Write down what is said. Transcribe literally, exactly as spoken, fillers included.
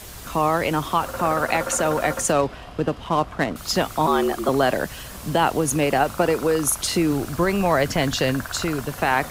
car in a hot car, X O X O, with a paw print on the letter. That was made up, but it was to bring more attention to the fact